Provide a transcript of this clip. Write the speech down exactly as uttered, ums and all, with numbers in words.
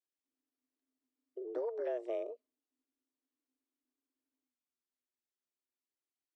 W